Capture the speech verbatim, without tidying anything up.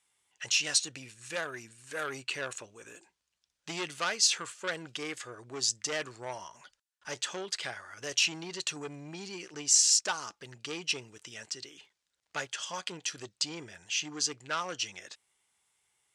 and she has to be very, very careful with it. The advice her friend gave her was dead wrong. I told Kara that she needed to immediately stop engaging with the entity. By talking to the demon, she was acknowledging it.